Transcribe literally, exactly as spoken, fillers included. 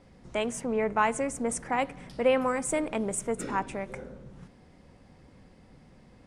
Thanks from your advisors, Miz Craig, Madame Morrison, and Miz Fitzpatrick.